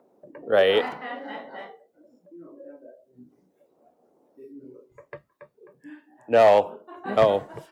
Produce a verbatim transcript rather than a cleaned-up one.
right? No, no.